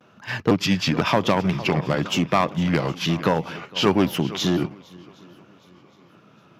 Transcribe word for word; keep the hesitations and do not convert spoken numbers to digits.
都积极的号召民众来举报医疗机构、社会组织。